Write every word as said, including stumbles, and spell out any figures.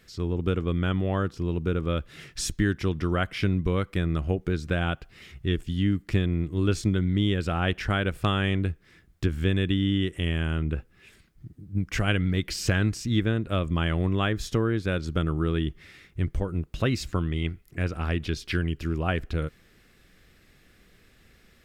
It's a little bit of a memoir. It's a little bit of a spiritual direction book. And the hope is that if you can listen to me as I try to find divinity and try to make sense even of my own life stories, that has been a really important place for me as I just journey through life to